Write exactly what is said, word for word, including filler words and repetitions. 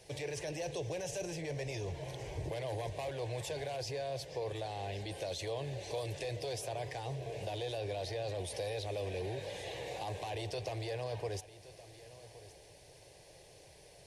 Gutiérrez, candidato, buenas tardes y bienvenido. Bueno, Juan Pablo, muchas gracias por la invitación, contento de estar acá, darle las gracias a ustedes, a la W, Amparito también, hombre, por estar.